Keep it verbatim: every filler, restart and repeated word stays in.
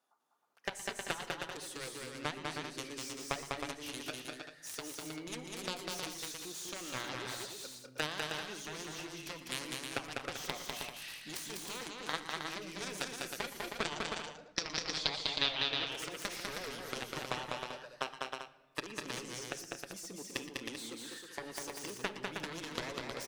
cacetada de pessoas mais inteligentes, mais primitivas. São mil e novecentos funcionários das divisões de videogame da Microsoft. Isso inclui a empresa que foi comprada pela Microsoft, a ação fechou, foi aprovada há três meses, faz pouquíssimo tempo isso, foram setenta bilhões de dólares